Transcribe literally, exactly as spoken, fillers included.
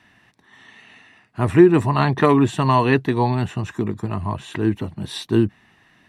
Han flydde från anklagelserna av rättegången som skulle kunna ha slutat med stup.